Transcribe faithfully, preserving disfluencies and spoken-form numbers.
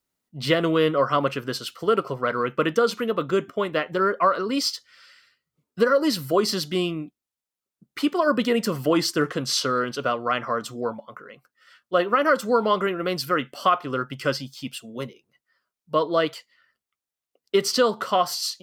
genuine or how much of this is political rhetoric, but it does bring up a good point that there are at least there are at least voices being people are beginning to voice their concerns about Reinhardt's warmongering. Like, Reinhardt's warmongering remains very popular because he keeps winning, but like it still costs